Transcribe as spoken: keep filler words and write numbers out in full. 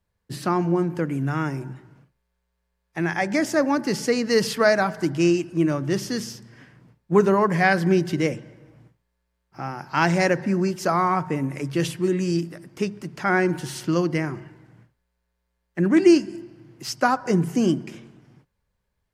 Psalm one thirty-nine. And I guess I want to say this right off the gate. You know, this is where the Lord has me today. Uh, I had a few weeks off, and I just really take the time to slow down and really stop and think.